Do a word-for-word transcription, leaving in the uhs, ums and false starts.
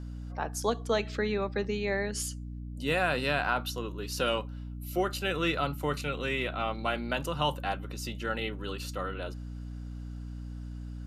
that's looked like for you over the years? Yeah, yeah, absolutely. So fortunately, unfortunately, um, my mental health advocacy journey really started as